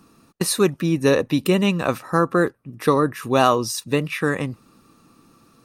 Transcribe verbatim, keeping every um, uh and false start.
This would be the beginning of Herbert George Wells' venture into